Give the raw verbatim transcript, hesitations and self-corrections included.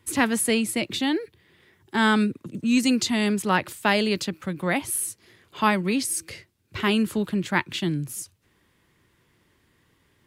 have a C-section, um, using terms like failure to progress, high risk, painful contractions.